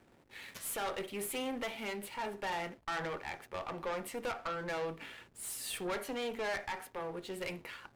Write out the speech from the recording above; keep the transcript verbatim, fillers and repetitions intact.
So if you've seen, the hint has been Arnold Expo. I'm going to the Arnold Schwarzenegger Expo, which is in